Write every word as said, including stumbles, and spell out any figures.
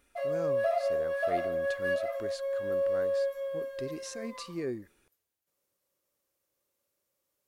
Well, said Alfredo in tones of brisk commonplace, what did it say to you?